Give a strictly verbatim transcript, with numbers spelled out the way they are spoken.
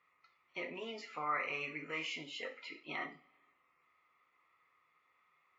it means for a relationship to end.